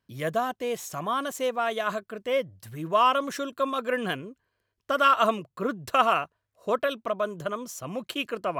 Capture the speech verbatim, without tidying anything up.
यदा ते समानसेवायाः कृते द्विवारं शुल्कम् अगृह्णन् तदा अहं क्रुद्धः होटेल्प्रबन्धनं सम्मुखीकृतवान्।